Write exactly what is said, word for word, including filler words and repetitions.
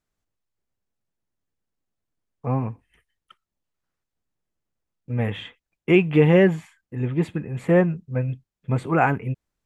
اه ماشي. ايه الجهاز اللي في جسم الانسان من مسؤول عن